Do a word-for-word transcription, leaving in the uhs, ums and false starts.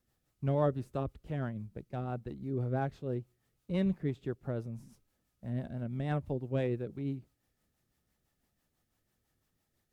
nor have you stopped caring, but God, that you have actually increased your presence in, in a manifold way that we